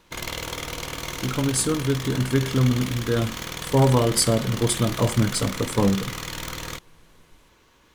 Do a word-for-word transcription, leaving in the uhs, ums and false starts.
Die Kommission wird die Entwicklungen in der Vorwahlzeit in Russland aufmerksam verfolgen.